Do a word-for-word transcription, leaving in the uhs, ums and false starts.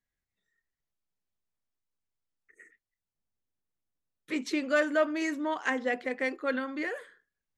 ¿Pichingo es lo mismo allá que acá en Colombia?